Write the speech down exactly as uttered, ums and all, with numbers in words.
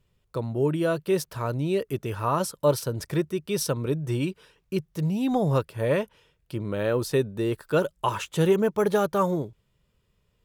Cambodia के स्थानीय इतिहास और संस्कृति की समृद्धि इतनी मोहक है कि मैं उसे देख कर आश्चर्य में पड़ जाता हूँ।